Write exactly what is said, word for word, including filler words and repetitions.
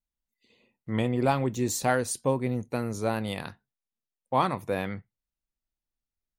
Many languages are spoken in Tanzania; one of them.